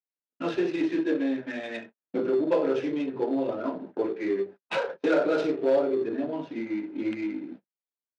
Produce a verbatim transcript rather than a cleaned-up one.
no sé si decirte me, me, me preocupa, pero sí me incomoda, ¿no? Porque es la clase de jugador que tenemos y, y,